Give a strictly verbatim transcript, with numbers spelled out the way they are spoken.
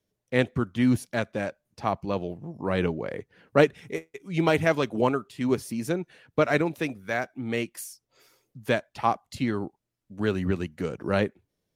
and produce at that top level right away, right? It, you might have like one or two a season, but I don't think that makes that top tier really, really good, right?